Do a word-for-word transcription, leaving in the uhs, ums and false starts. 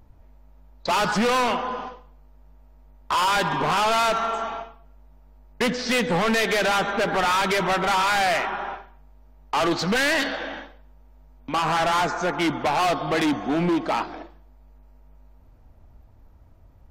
साथियों, आज भारत विकसित होने के रास्ते पर आगे बढ़ रहा है और उसमें महाराष्ट्र की बहुत बड़ी भूमिका है।